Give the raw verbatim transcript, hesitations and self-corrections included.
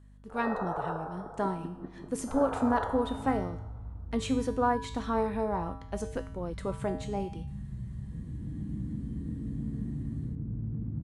The grandmother, however, dying, the support from that quarter failed, and she was obliged to hire her out as a footboy to a French lady.